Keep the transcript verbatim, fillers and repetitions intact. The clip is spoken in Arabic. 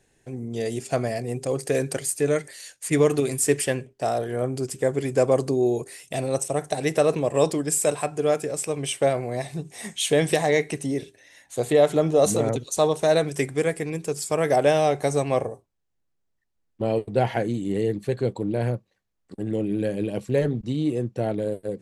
ي- يفهمها. يعني انت قلت انترستيلر، في برضو انسبشن بتاع ليوناردو دي كابري ده برضو، يعني انا اتفرجت عليه ثلاث مرات ولسه لحد دلوقتي اصلا مش فاهمه يعني مش فاهم فيه حاجات كتير. ففي افلام دي اصلا ما بتبقى صعبة فعلا، بتجبرك ان انت تتفرج عليها كذا مرة. ما هو ده حقيقي، هي الفكرة كلها انه ال- الافلام دي انت على